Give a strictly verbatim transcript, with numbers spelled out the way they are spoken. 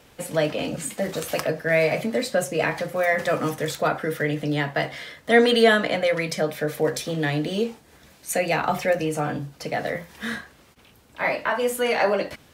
leggings. They're just like a gray. I think they're supposed to be activewear. Don't know if they're squat proof or anything yet, but they're medium and they retailed for fourteen ninety. So yeah, I'll throw these on together. All right, obviously I wouldn't